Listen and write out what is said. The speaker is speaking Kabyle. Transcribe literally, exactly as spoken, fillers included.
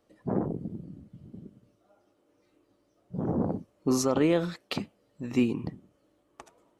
Ẓriɣ-k din.